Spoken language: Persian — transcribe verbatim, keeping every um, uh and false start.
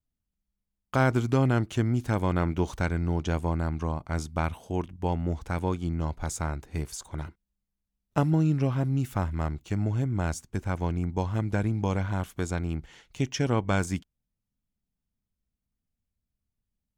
قدردانم که می توانم دختر نوجوانم را از برخورد با محتوایی ناپسند حفظ کنم. اما این را هم می فهمم که مهم است بتوانیم با هم در این باره حرف بزنیم که چرا بعضی